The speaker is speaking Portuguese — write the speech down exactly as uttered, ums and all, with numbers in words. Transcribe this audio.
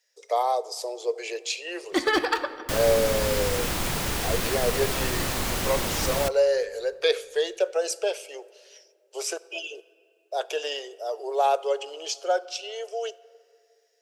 resultados, são os objetivos. é, a engenharia de, de produção ela é, ela é perfeita para esse perfil. Você tem aquele, o lado administrativo e